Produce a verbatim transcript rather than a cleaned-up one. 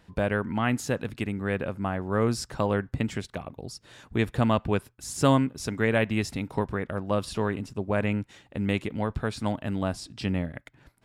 better mindset of getting rid of my rose-colored Pinterest goggles. We have come up with some some great ideas to incorporate our love story into the wedding and make it more personal and less generic.